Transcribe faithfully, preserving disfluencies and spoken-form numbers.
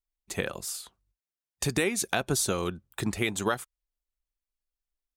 Tales. Today's episode contains references